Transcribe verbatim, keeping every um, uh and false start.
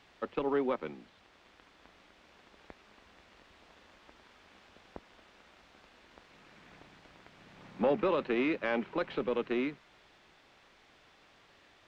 artillery weapons. Mobility and flexibility